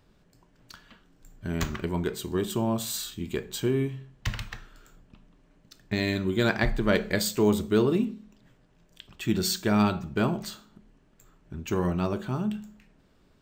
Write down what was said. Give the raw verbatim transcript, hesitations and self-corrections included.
And everyone gets a resource, you get two. And we're gonna activate Estor's ability to discard the belt and draw another card.